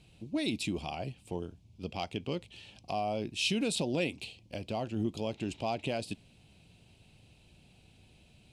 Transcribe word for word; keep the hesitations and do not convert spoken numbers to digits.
way too high for the pocketbook, uh, shoot us a link at Doctor Who Collectors Podcast.